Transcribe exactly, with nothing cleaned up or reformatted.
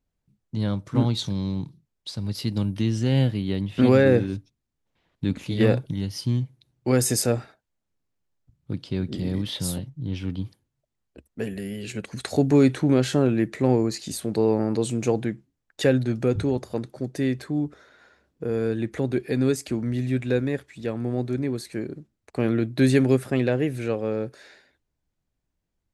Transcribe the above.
Il y a un plan, Mm. ils sont c'est à moitié dans le désert et il y a une file Ouais, de, de il y clients. a... Il y a six. Ouais, c'est ça. Ok, ok, oui, Et c'est vrai, il est joli. bah, il est- je le trouve trop beau et tout, machin. Les plans où ils sont dans, dans une genre de cale de bateau en train de compter et tout. Euh, les plans de N O S qui est au milieu de la mer. Puis il y a un moment donné où est-ce que quand le deuxième refrain il arrive, genre, euh,